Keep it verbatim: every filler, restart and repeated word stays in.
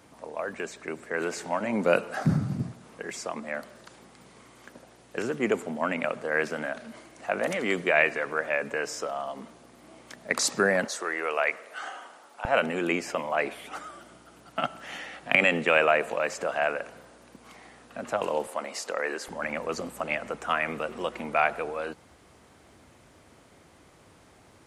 the largest group here this morning, but there's some here. It's a beautiful morning out there, isn't it? Have any of you guys ever had this um, experience where you were like, I had a new lease on life. I'm going to enjoy life while I still have it. I'll tell a little funny story this morning. It wasn't funny at the time, but looking back, it was.